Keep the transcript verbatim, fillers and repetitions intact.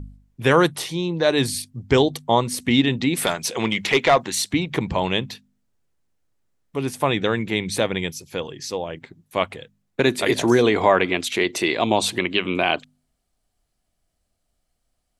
they're a team that is built on speed and defense. And when you take out the speed component, but it's funny, they're in game seven against the Phillies. So, like, fuck it. But it's I it's guess. really hard against J T. I'm also going to give him that.